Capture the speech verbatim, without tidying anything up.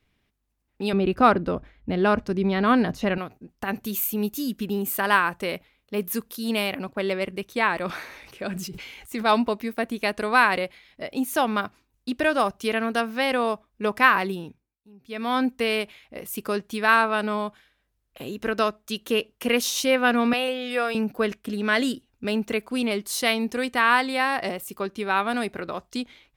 Io mi ricordo, nell'orto di mia nonna c'erano tantissimi tipi di insalate. Le zucchine erano quelle verde chiaro, che oggi si fa un po' più fatica a trovare. Eh, insomma, i prodotti erano davvero locali. In Piemonte eh, si coltivavano eh, i prodotti che crescevano meglio in quel clima lì, mentre qui nel centro Italia eh, si coltivavano i prodotti